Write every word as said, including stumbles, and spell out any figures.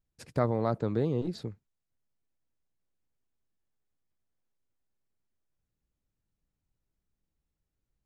Os que estavam lá também, é isso?